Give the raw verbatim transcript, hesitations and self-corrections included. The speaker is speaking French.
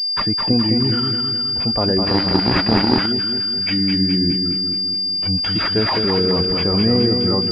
c'est conduire, on parle par exemple de bouche en bouche, du, d'une tristesse euh, un peu fermée, de